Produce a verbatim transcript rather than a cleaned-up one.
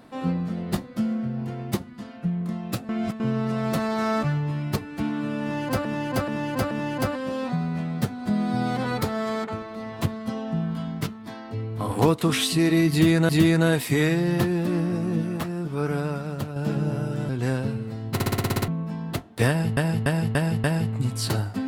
Вот уж середина дина февраля, пятница.